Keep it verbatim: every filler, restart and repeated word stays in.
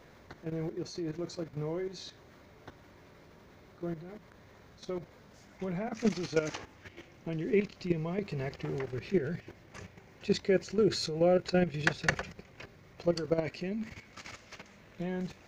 And then what you'll see, it looks like noise going down. So what happens is that on your H D M I connector over here, it just gets loose. So a lot of times you just have to plug her back in, and